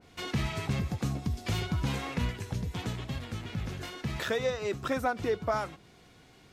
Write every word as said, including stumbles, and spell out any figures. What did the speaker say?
Créé et présenté par